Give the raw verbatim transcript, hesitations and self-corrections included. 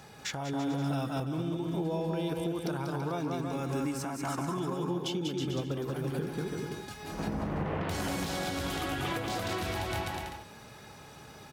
شاءالله پنوم واوري خو تر هغه وړاندې به د دې ساعت خبرونه واورو چې مجید بابرې ورکړي.